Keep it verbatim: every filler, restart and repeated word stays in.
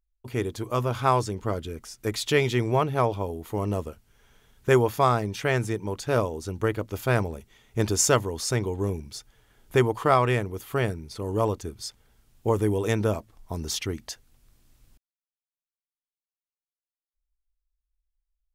relocated to other housing projects, exchanging one hellhole for another. They will find transient motels and break up the family into several single rooms. They will crowd in with friends or relatives, or they will end up on the street.